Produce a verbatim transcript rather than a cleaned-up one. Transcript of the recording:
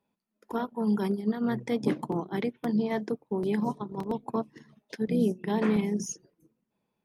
twagonganye n'amategeko ariko ntiyadukuyeho amaboko turiga neza